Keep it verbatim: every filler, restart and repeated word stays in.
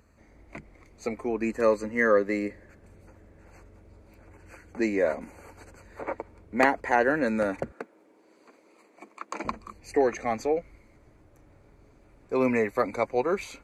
Some cool details in here are the the um, map pattern in the storage console, illuminated front cup holders,